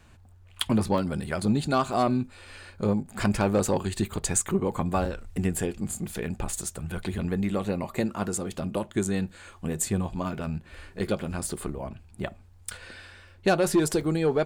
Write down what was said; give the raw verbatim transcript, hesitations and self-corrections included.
Und das wollen wir nicht. Also nicht nachahmen, äh, kann teilweise auch richtig grotesk rüberkommen, weil in den seltensten Fällen passt es dann wirklich. Und wenn die Leute dann noch kennen, ah, das habe ich dann dort gesehen und jetzt hier nochmal, dann, ich glaube, dann hast du verloren. Ja. Ja, das hier ist der Guneo Web